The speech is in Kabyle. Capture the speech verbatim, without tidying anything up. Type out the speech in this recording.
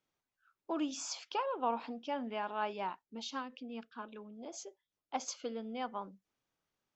Ur yessefk ara ad ruḥen kan di rrayeɛ, maca akken i yeqqar Lwennas: asfel-nniḍen.